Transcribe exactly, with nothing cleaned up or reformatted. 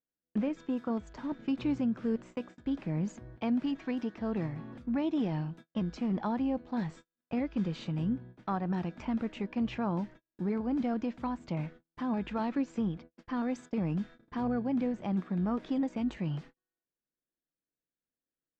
This vehicle's top features include six speakers, M P three decoder, radio, InTune Audio Plus, air conditioning, automatic temperature control, rear window defroster, power driver's seat, power steering, power windows and remote keyless entry.